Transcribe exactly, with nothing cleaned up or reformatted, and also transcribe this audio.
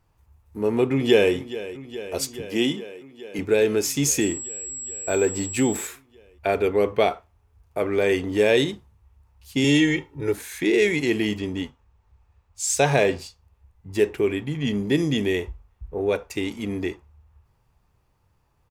Mamadou Ndiaye, Astou Gueye, Ibrahima Cissé, Aladji Diouf, Adama Ba, Ablaye Ndiaye keewi no feewi e leydi ndi. Sahaaji jettore ɗiɗi ndendine watte inde.